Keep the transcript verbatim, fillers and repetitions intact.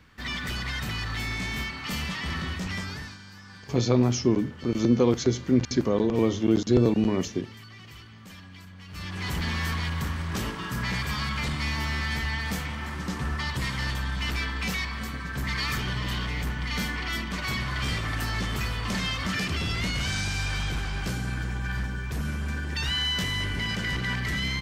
Façana sud presenta l'accés principal a l'església del monestir.